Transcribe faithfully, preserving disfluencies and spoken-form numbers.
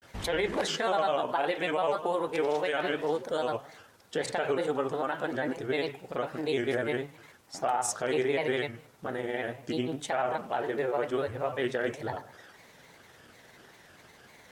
चलिए बाल्य विवाह को रोकने के लिए बहुत चेष्टा करूँ बर्तमान पंचायत में प्रखंड एरिया में शासक एरिया में माने तीन चार बाल्य विवाह जो है वहाँ पे जाए थिला